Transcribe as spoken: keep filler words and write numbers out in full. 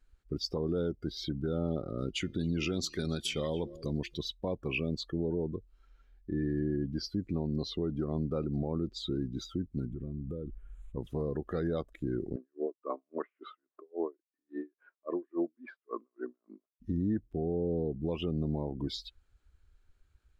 представляет из себя чуть ли не женское начало, потому что спата женского рода. И действительно он на свой дюрандаль молится, и действительно дюрандаль в рукоятке у него там мощи святого и оружие убийства одновременно. И по блаженному Августину.